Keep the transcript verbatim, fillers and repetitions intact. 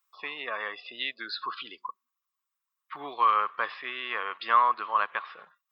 c'est à essayer de se faufiler, quoi, pour euh, passer euh, bien devant la personne.